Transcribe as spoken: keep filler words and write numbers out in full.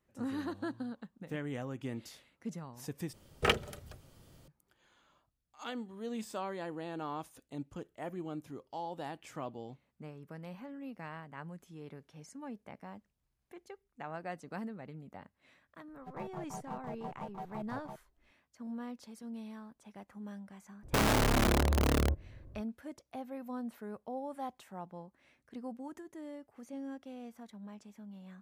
네. Very elegant. 그죠. Sophisticated. I'm really sorry I ran off and put everyone through all that trouble. 네, 이번에 헨리가 나무 뒤에 이렇게 숨어 있다가 뾰쭉 나와가지고 하는 말입니다. I'm really sorry I ran off. 정말 죄송해요. 제가 도망가서. And put everyone through all that trouble. 그리고 모두들 고생하게 해서 정말 죄송해요.